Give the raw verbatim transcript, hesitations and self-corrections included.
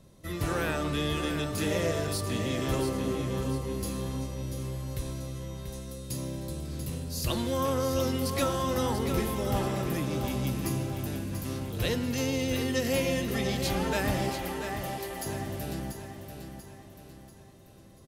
I'm drowning in the depths below. Someone's gone on before me, lending a hand, reaching back.